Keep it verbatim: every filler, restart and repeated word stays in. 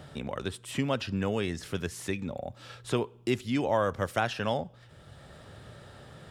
anymore. There's too much noise for the signal. So if you are a professional